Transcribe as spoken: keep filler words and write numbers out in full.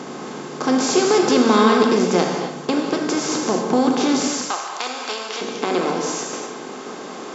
Consumer demand is the impetus for purchase of endangered animals.